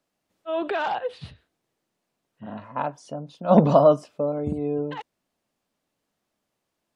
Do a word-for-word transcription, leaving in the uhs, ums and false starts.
Oh gosh. I have some snowballs for you.